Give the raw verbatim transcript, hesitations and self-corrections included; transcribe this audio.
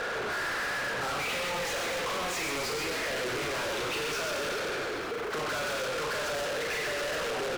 A mí que no me sale con la signo zodiacal, mira, yo quiero saber tu casa, tu casa, de qué casa de